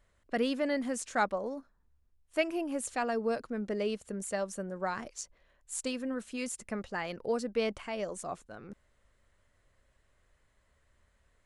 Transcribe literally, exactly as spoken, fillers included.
But even in his trouble, thinking his fellow workmen believed themselves in the right, Stephen refused to complain or to bear tales of them.